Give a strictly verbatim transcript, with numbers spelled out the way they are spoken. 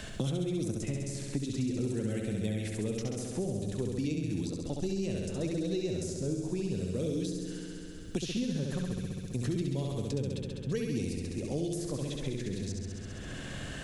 Not only was the tense, fidgety, over-American Mary Fuller transformed into a being who was a poppy and a tiger lily and a snow queen and a rose, but she and her company, including Mark McDermott, radiated the old Scottish patriotism.